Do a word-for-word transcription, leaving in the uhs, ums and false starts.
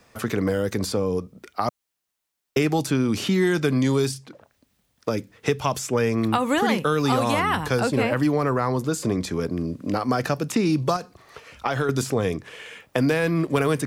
African American, so I'm able to hear the newest like hip hop slang oh, really? pretty early oh, on because yeah. okay. you know everyone around was listening to it, and not my cup of tea, but I heard the slang. And then when I went to